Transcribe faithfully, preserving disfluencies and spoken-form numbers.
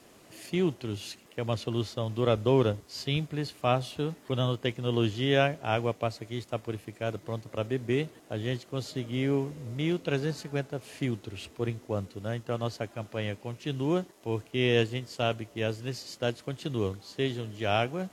Filtros, que é uma solução duradoura, simples, fácil. Com nanotecnologia, a água passa aqui, está purificada, pronta para beber. A gente conseguiu mil trezentos e cinquenta filtros por enquanto, né? Então a nossa campanha continua, porque a gente sabe que as necessidades continuam, sejam de água,